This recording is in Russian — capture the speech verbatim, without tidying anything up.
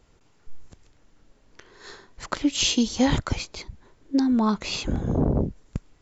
включи яркость на максимум